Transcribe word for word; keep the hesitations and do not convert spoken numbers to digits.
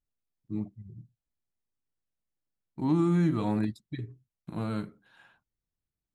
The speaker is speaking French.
Donc, oui, oui, oui, bah, on est équipé. Ouais.